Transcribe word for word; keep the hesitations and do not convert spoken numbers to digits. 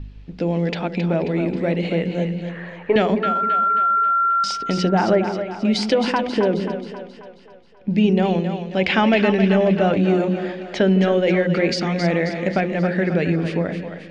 the one we're talking about where you write a hit and then, you know, into that, like, you still have to be known. Like, how am I going to know about you to know that you're a great songwriter if I've never heard about you before?